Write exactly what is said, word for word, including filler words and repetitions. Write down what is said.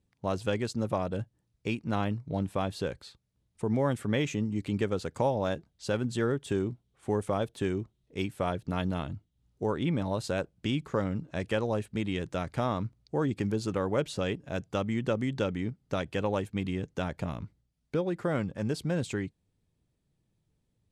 Las Vegas, Nevada, eight nine one five six. For more information, you can give us a call at seven zero two, four five two, eight five nine nine or email us at b crone at get a life media dot com, or you can visit our website at w w w dot get a life media dot com. Billy Crone and this ministry